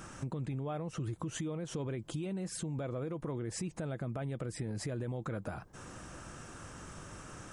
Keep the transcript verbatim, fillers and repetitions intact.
Continuaron sus discusiones sobre quién es un verdadero progresista en la campaña presidencial demócrata.